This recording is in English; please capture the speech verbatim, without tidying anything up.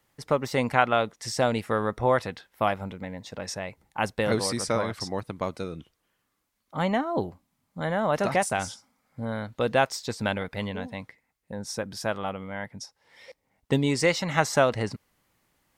his publishing catalogue to Sony for a reported five hundred million, should I say, as Billboard How's he reports. Selling for more than Bob Dylan? I know. I know. I don't that's... get that. Uh, but that's just a matter of opinion, I think. It's said a lot of Americans. The musician has sold his